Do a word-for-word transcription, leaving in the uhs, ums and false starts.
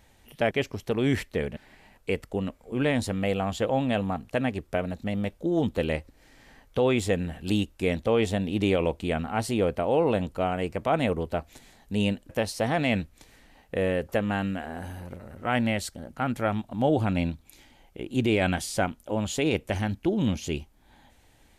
tämä keskusteluyhteyden, että kun yleensä meillä on se ongelma tänäkin päivänä, että me emme kuuntele toisen liikkeen, toisen ideologian asioita ollenkaan eikä paneuduta, niin tässä hänen tämän Rajneesh Chandra Mohanin ideanassa on se, että hän tunsi